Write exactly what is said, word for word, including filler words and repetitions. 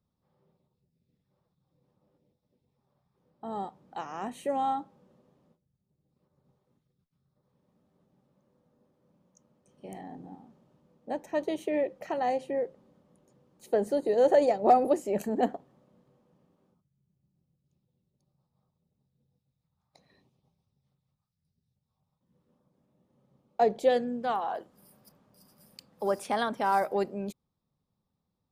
嗯啊，是吗？天呐，那他这是看来是粉丝觉得他眼光不行啊。哎，真的，我前两天我你